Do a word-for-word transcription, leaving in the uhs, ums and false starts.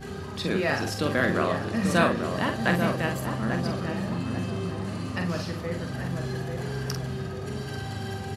too, because yeah. it's still very relevant. Yeah. So very relevant. That, I think that's that. That's okay. And what's your favorite? And what's your favorite?